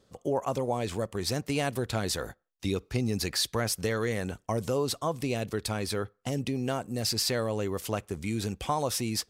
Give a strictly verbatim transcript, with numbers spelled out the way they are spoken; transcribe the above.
or otherwise represent the advertiser. The opinions expressed therein are those of the advertiser and do not necessarily reflect the views and policies